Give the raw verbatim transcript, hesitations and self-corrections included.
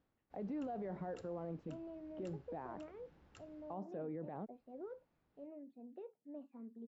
I do love your heart for wanting to give back. Also, you're bound. En un sentit més ampli.